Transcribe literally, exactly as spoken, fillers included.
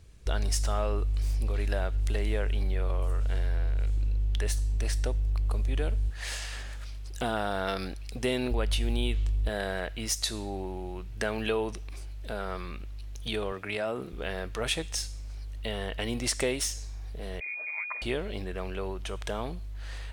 uninstall Gorilla Player in your uh, des desktop computer. Um, then what you need uh, is to download um, your Grial uh, projects, uh, and in this case, uh, here in the download drop down,